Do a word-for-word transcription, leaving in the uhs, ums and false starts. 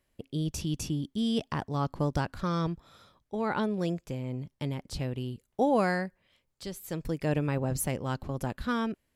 A T T E at law quill dot com, or on LinkedIn, Annette Toti, or just simply go to my website, law quill dot com.